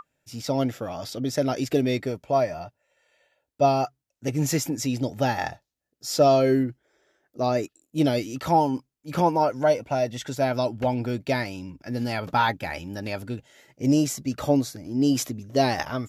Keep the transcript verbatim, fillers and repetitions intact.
he signed for us. I've been saying like he's going to be a good player, but the consistency is not there. So, like, you know, you can't you can't like rate a player just because they have like one good game and then they have a bad game, then they have a good. It needs to be constant. It needs to be there. And